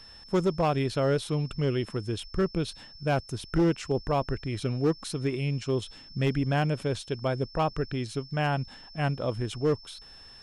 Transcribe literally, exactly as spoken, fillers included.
For the bodies are assumed merely for this purpose, that the spiritual properties and works of the angels may be manifested by the properties of man and of his works.